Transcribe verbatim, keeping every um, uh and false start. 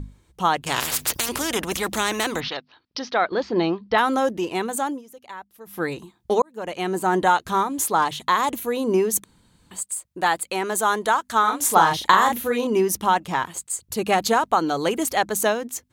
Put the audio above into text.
Podcasts included with your Prime membership. To start listening, download the Amazon Music app for free or go to amazon.com slash ad-free news podcasts. That's amazon.com slash ad-free news podcasts to catch up on the latest episodes,